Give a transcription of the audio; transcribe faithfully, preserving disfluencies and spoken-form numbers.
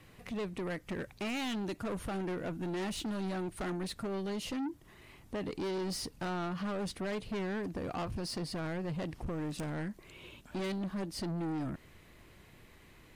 executive director and the co-founder of the National Young Farmers Coalition that is uh, housed right here. The offices are, the headquarters are, in Hudson, New York.